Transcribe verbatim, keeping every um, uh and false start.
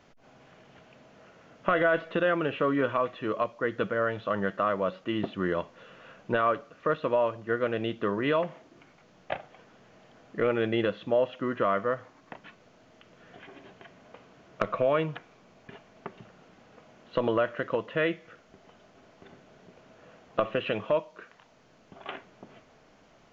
Hi guys, today I'm going to show you how to upgrade the bearings on your Daiwa Steez reel. Now, first of all, you're going to need the reel. You're going to need a small screwdriver, a coin, some electrical tape, a fishing hook,